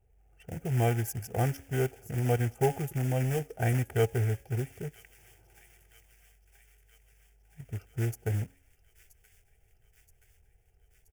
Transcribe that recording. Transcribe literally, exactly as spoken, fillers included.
Schau doch mal, wie es sich anspürt, wenn du mal den Fokus nochmal nur auf eine Körperhälfte richtest. Du spürst deinen